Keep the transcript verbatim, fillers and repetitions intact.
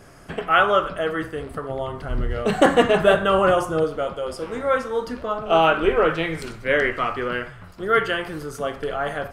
I love everything from a long time ago that no one else knows about, though. So Leroy's a little too popular. Uh, Leroy Jenkins is very popular. Leroy Jenkins is like the I have